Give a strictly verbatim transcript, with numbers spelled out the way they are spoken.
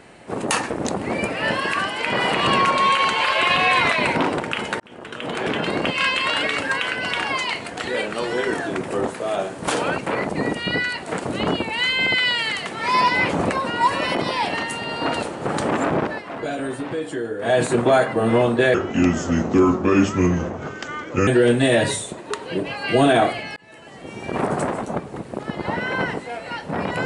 Ashton Blackburn on deck is the third baseman, Andrea Ness. One out.